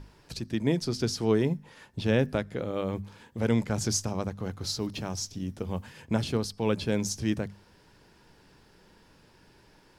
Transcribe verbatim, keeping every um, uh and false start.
tři týdny, co jste svoji, že, tak uh, Verunka se stává takovou jako součástí toho našeho společenství, tak